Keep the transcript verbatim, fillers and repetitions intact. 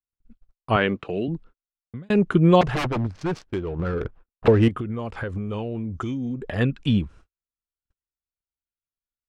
I am told, man could not have existed on earth, for he could not have known good and evil.